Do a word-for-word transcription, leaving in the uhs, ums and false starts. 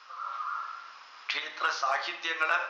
ക്ഷേത്ര സാഹിത്യങ്ങള്